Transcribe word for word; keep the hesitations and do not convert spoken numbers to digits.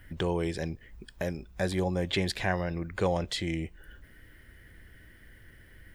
doorways, and and as you all know, James Cameron would go on to